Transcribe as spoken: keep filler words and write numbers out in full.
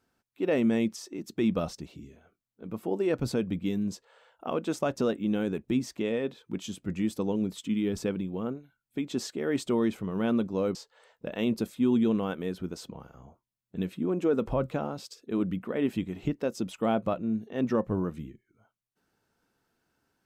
G'day mates, it's Bee Buster here, and before the episode begins, I would just like to let you know that Be Scared, which is produced along with Studio seventy-one, features scary stories from around the globe that aim to fuel your nightmares with a smile. And if you enjoy the podcast, it would be great if you could hit that subscribe button and drop a review.